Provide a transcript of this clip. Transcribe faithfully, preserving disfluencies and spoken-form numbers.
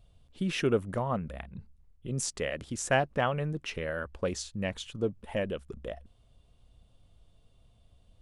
He should have gone then. Instead, he sat down in the chair placed next to the head of the bed.